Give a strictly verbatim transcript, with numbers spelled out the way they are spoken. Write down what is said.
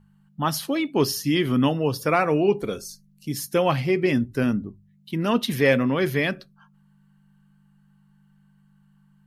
Mas foi impossível não mostrar outras que estão arrebentando, que não tiveram no evento.